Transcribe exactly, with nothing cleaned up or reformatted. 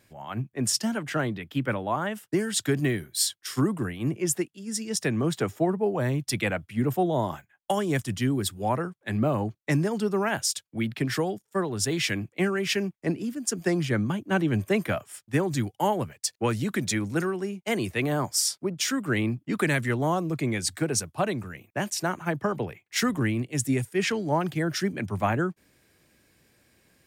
on, instead of trying to keep it alive, there's good news. TruGreen is the easiest and most affordable way to get a beautiful lawn. All you have to do is water and mow, and they'll do the rest. Weed control, fertilization, aeration, and even some things you might not even think of. They'll do all of it, while you can do literally anything else. With TruGreen, you can have your lawn looking as good as a putting green. That's not hyperbole. TruGreen is the official lawn care treatment provider